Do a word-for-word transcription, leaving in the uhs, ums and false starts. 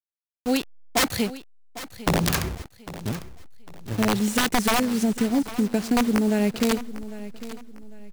Oui, entrez. Oui, entrez. Euh, Lisa, désolée de vous interrompre, une personne vous demande à l'accueil.